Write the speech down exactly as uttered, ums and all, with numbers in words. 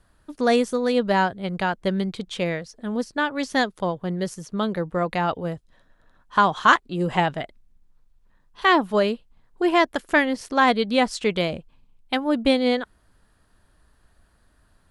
lazily about and got them into chairs, and was not resentful when Missus Munger broke out with, "How hot you have it!" "Have we? We had the furnace lighted yesterday, and we've been in